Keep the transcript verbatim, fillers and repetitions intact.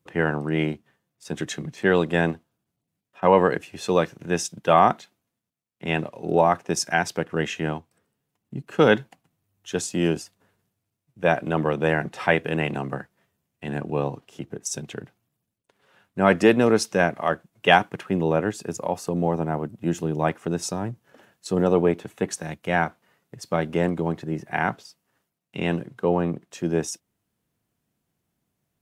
up here and re-center to material again. However, if you select this dot and lock this aspect ratio, you could just use that number there and type in a number, and it will keep it centered. Now, I did notice that our gap between the letters is also more than I would usually like for this sign. So another way to fix that gap is by, again, going to these apps and going to this